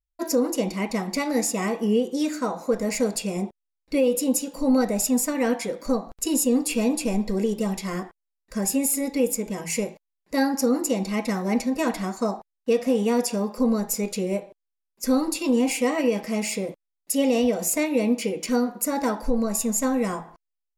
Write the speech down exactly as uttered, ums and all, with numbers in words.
总检察长张乐霞于一号获得授权，对近期库莫的性骚扰指控进行全权独立调查。考辛斯对此表示，当总检察长完成调查后，也可以要求库莫辞职。从去年十二月开始，接连有三人指称遭到库莫性骚扰。